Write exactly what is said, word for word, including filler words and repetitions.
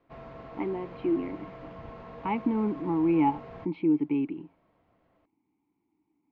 I'm a junior. I've known Maria since she was a baby.